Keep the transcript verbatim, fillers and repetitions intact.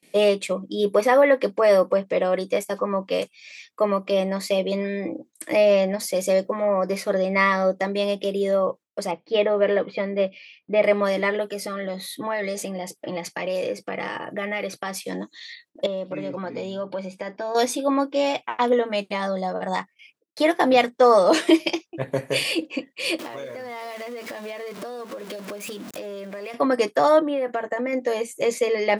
he hecho y pues hago lo que puedo, pues, pero ahorita está como que, como que, no sé, bien, eh, no sé, se ve como desordenado. También he querido, o sea, quiero ver la opción de, de remodelar lo que son los muebles en las, en las paredes para ganar espacio, ¿no? Eh, porque como te digo, pues está todo así como que aglomerado, la verdad. Quiero cambiar todo. Ahorita me da ganas de cambiar de todo porque pues sí, eh, en realidad como que todo mi departamento es, es el, la,